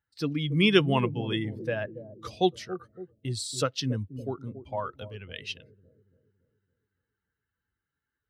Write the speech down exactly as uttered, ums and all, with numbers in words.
to lead me to want to believe that culture is such an important part of innovation.